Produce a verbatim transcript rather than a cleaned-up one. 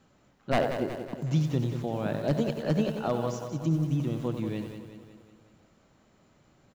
Like D twenty-four, right? I think I think I was eating D twenty-four durian.